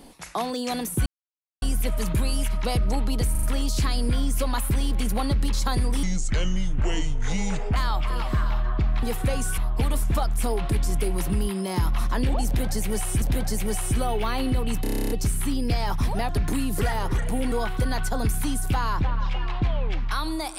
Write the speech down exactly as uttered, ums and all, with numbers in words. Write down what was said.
Only on them seas if it's breeze. Red ruby the sleeves, Chinese on my sleeve. These wanna be Chun-Li's anyway, yee. Ow. Your face, who the fuck told bitches they was me now? I knew these bitches was, these bitches was slow. I ain't know these bitches see now. Now I have to breathe loud. Boom off, then I tell them ceasefire. I'm the